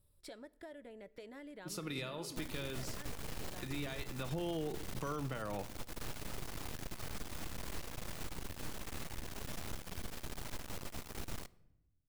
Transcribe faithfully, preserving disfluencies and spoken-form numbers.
చమత్కారుడైన Tenali Rama somebody else because the the whole burn barrel